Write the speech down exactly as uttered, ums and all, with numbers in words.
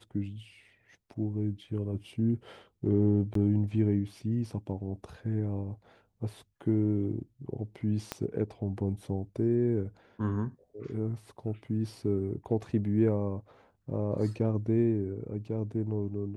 ce que je, je pourrais dire là-dessus. Euh, ben, une vie réussie s'apparenterait à, à ce que on puisse être en bonne santé, euh, Mhm. à ce qu'on puisse euh, contribuer à, à, à garder, euh, à garder nos, nos,